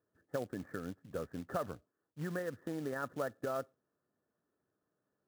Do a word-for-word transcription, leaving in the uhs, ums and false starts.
health insurance doesn't cover. You may have seen the Aflac duck